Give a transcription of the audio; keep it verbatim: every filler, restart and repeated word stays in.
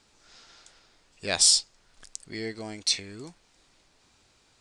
Yes, we are going to